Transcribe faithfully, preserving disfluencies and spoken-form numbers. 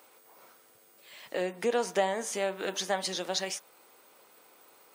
Gyros Dance, ja przyznam się, że wasza